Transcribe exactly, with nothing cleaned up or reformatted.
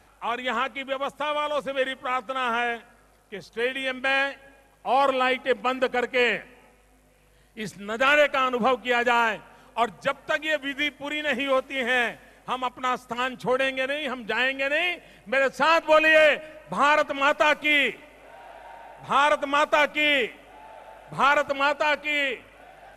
और यहाँ की व्यवस्था वालों से मेरी प्रार्थना है कि स्टेडियम में और लाइटें बंद करके इस नजारे का अनुभव किया जाए और जब तक ये विधि पूरी नहीं होती है हम अपना स्थान छोड़ेंगे नहीं, हम जाएंगे नहीं। मेरे साथ बोलिए भारत माता की, भारत माता की, भारत माता की।